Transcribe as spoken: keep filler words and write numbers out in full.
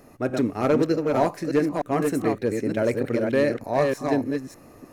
மற்றும் அறுபது oxygen concentrators என்று அழைக்கப்படுகின்ற ஆக்சிஜன்